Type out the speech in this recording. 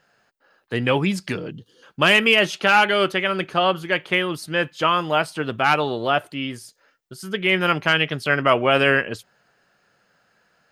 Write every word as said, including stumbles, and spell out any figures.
They know he's good. Miami at Chicago, taking on the Cubs. We got Caleb Smith, John Lester, the battle of lefties. This is the game that I'm kind of concerned about whether it's